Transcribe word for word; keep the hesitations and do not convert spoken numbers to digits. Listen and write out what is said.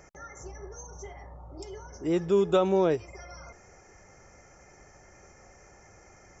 Иду домой.